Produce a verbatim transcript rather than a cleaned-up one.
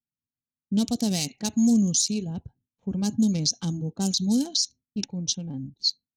No pot haver cap monosíl·lab format només amb vocals mudes i consonants.